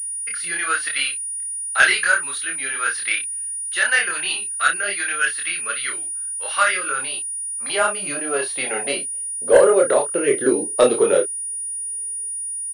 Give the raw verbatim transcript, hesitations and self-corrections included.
University, Aligarh ముస్లిం university, చెన్నైలోని అన్నా university మరియు ఒహాయోలోని మియామి యూనివర్సిటీ నుండి గౌరవ డాక్టరేట్లు అందుకున్నారు.